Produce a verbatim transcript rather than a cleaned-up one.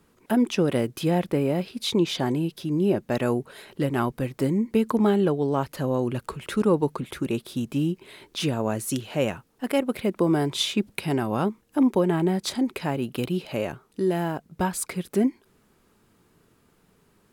ئەم جۆرە دیاردەیە هیچ نیشانەیەکی نییە بەرەو لەناوبردن، بێگومان لە وڵاتەوە و لە کولتورۆ بۆ کولتورێکی دی جیاوازی هەیە. ئەگەر بکرێت بۆمان شی بکەنەوە، ئەم بۆنانە چەند کاریگەری هەیە لە باسکردن،